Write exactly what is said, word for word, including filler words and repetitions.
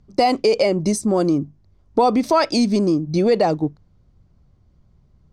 ten a m dis morning but before evening di weather go